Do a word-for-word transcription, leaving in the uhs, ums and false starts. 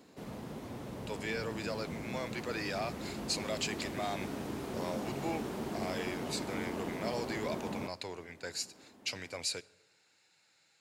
to vie robiť, ale v mojom prípade ja som radšej, keď mám uh, hudbu, aj si do nej urobím melódiu a potom na to urobím text, čo mi tam sedí.